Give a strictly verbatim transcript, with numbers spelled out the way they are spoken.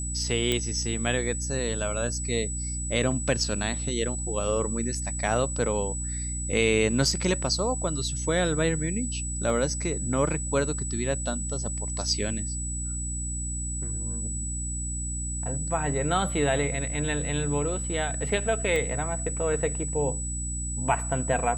Sí, sí, sí, Mario Götze, la verdad es que era un personaje y era un jugador muy destacado, pero eh, no sé qué le pasó cuando se fue al Bayern Múnich. La verdad es que no recuerdo que tuviera tantas aportaciones. Mm, Al Valle, no, sí, dale, en, en el, en el Borussia, es que creo que era más que todo ese equipo bastante rápido.